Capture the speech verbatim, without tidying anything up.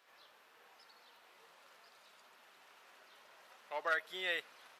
Olha o barquinho aí.